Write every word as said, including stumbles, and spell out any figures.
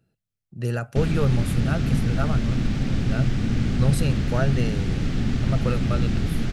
del apoyo emocional que se le daba, ¿no? En la comunidad. No sé en cuál de, no me acuerdo en cuál de tus